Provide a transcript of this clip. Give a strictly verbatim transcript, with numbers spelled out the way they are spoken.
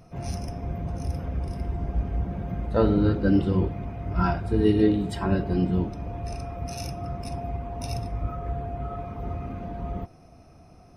这是灯珠啊，这里就一长的灯珠。